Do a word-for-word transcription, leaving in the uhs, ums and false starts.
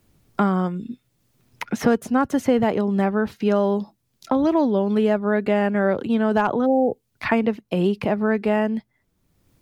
Um, so it's not to say that you'll never feel a little lonely ever again, or, you know, that little kind of ache ever again.